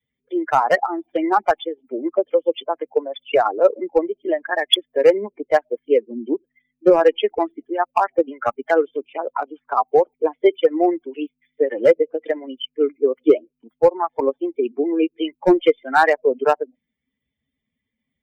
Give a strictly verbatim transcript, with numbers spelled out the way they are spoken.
prin care a însemnat acest bun către o societate comercială în condițiile în care acest teren nu putea să fie vândut, deoarece constituia parte din capitalul social adus ca aport la S C Mon Turist S R L de către municipiul Gheorgheni, în forma folosinței bunului prin concesionarea pe o durată